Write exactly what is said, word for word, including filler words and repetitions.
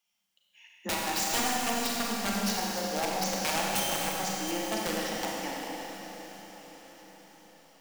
La cascada está disponible saltos de agua separados por zonas cubiertas de vegetación.